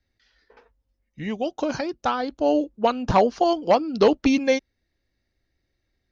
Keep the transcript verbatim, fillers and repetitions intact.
如果佢喺大埔運頭坊搵唔到便利